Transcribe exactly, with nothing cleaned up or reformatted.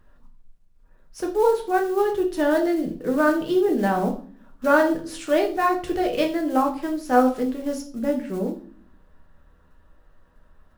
Suppose one were to turn and run even now, run straight back to the inn and lock himself into his bedroom.